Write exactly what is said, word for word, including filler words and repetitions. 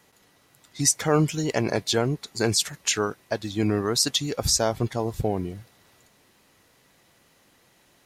He is currently an adjunct instructor at the University of Southern California.